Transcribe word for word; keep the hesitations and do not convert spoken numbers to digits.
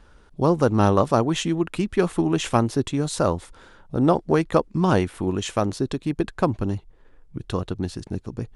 "Well then, my love, I wish you would keep your foolish fancy to yourself, and not wake up my foolish fancy to keep it company," retorted Missus Nickleby.